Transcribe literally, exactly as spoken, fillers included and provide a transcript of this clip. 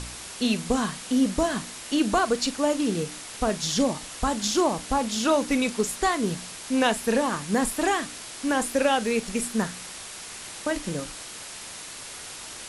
Иба, иба, и бабочек ловили. Поджо, поджо, под желтыми кустами. Насра, насра, нас радует весна. Фольклор.